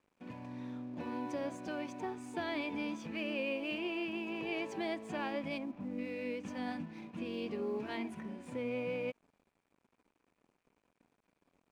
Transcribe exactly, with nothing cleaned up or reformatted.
und es durch das Sein dich weht mit all den Blüten, die du einst gesehen.